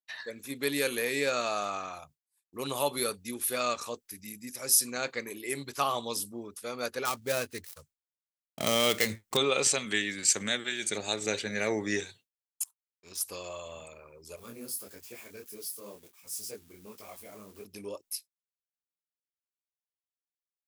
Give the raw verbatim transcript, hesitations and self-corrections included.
كان في بليه اللي هي لونها ابيض دي وفيها خط، دي دي تحس انها كان الايم بتاعها مظبوط، فاهم؟ هتلعب بيها تكسب. اه كان كله اصلا بيسميها بيجة الحظ عشان يلعبوا بيها. يا اسطى زمان يا اسطى كانت في حاجات يا اسطى بتحسسك بالمتعه فعلا غير دلوقتي.